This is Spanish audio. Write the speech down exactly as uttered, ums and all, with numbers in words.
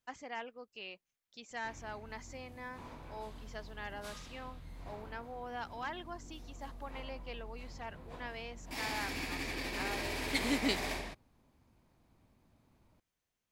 hacer algo que quizás a una cena o quizás una graduación o una boda o algo así, quizás ponele que lo voy a usar una vez cada, no sé, cada vez.